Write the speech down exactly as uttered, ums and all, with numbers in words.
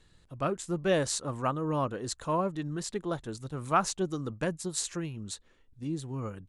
About the base of Ranarada is carved in mystic letters that are vaster than the beds of streams these words: